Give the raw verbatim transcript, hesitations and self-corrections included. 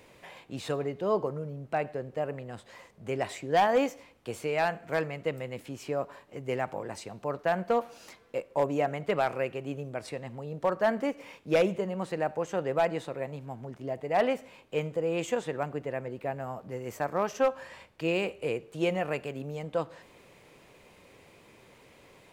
y sobre todo con un impacto en términos de las ciudades que sean realmente en beneficio de la población. Por tanto, eh, obviamente va a requerir inversiones muy importantes y ahí tenemos el apoyo de varios organismos multilaterales, entre ellos el Banco Interamericano de Desarrollo, que eh, tiene requerimientos